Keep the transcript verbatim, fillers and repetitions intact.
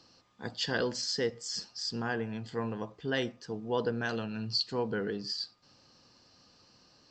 A child sits, smiling in front of a plate of watermelon and strawberries.